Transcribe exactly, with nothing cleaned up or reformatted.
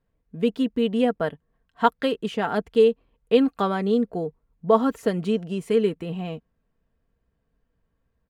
Wikipedia پر حق اشاعت کے ان قوانین کو بہت سنجیدگی سے لیتے ہیں۔